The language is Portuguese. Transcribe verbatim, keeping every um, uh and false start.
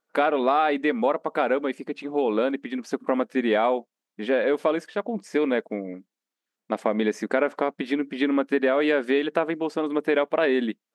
caro lá e demora pra caramba e fica te enrolando e pedindo pra você comprar material. Já, eu falo isso que já aconteceu, né, com, na família, assim. O cara ficava pedindo, pedindo material e ia ver, ele tava embolsando os material pra ele.